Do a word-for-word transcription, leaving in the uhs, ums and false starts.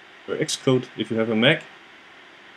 or Xcode if you have a Mac.